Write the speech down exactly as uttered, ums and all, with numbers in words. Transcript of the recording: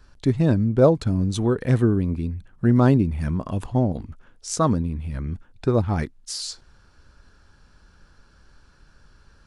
To him, bell tones were ever ringing, reminding him of home, summoning him to the heights.